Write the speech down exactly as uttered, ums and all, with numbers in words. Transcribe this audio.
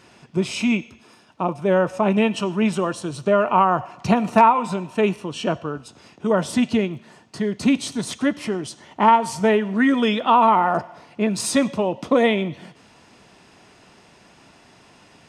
the sheep of their financial resources. There are ten thousand faithful shepherds who are seeking to teach the Scriptures as they really are in simple, plain